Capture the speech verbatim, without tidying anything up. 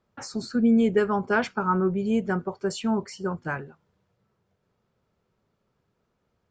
sont soulignés davantage par un mobilier d'importation occidentale.